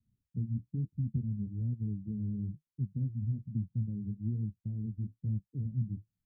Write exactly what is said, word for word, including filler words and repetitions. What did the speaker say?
but you still keep it on a level where it doesn't have to be somebody that really follows this stuff or understands